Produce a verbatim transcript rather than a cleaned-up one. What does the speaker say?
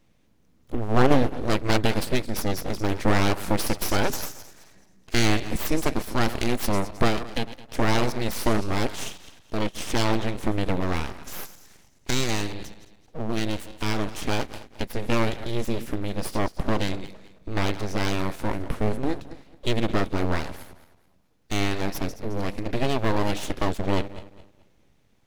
one of like my biggest weaknesses is my drive for success, and it seems like a fluff answer, but it drives me so much that it's challenging for me to relax. And when it's out of check, it's very easy for me to start putting my desire for improvement even above my wife. And that's like, like in the beginning of our relationship, I was really